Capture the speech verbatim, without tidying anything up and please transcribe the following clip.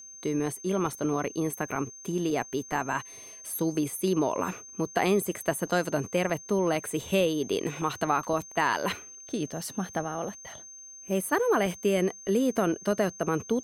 myös Ilmastonuori Instagram-tiliä pitävä Suvi Simola. Mutta ensiksi tässä toivotan tervetulleeksi Heidin. Mahtavaa, kun olet täällä. Kiitos, mahtavaa olla täällä. Hei, Sanomalehtien liiton toteuttaman